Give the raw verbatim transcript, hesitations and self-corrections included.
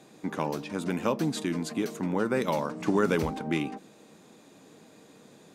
College has been helping students get from where they are to where they want to be.